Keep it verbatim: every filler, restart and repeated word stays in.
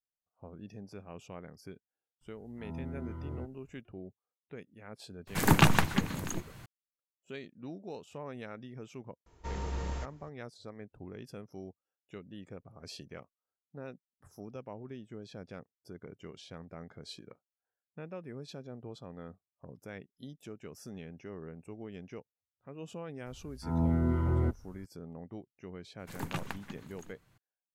好，一天至少要刷两次，所以我们每天这样子低浓度去涂，对牙齿的健康是有帮助的。所以如果刷完牙立刻漱口，刚帮牙齿上面涂了一层氟，就立刻把它洗掉，那氟的保护力就会下降，这个就相当可惜了。那到底会下降多少呢？好，在一九九四年就有人做过研究，他说刷完牙漱一次口，套中氟离子的浓度就会下降到 一点六倍。